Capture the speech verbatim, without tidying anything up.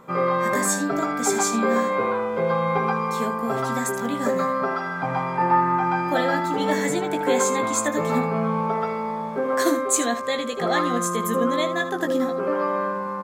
私にとって写真は記憶を引き出すトリガーなの。これは君が初めて悔し泣きした時の、こっちは二人で川に落ちてずぶ濡れになった時の